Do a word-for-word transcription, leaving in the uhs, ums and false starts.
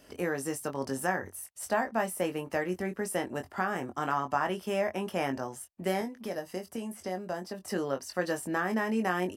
irresistible desserts. Start by saving thirty-three percent with Prime on all body care and candles. Then get a fifteen stem bunch of tulips for just nine ninety-nine